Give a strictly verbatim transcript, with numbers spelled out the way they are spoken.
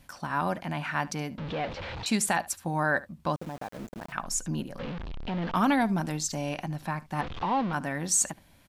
cloud, and I had to get two sets for both of my bedrooms in my house immediately. And in honor of Mother's Day and the fact that all mothers,